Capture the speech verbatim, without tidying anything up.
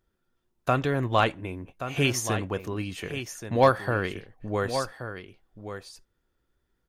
Thunder and lightning, Thunder hasten and lightning, with leisure. Hasten more with hurry, leisure. Worse. More hurry, worse.